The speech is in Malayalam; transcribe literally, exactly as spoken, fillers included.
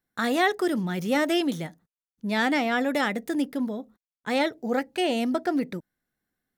അയാൾക്കൊരു മര്യാദയുമില്ല. ഞാൻ അയാളുടെ അടുത്ത് നിക്കുമ്പോ അയാൾ ഉറക്കെ ഏമ്പക്കം വിട്ടു.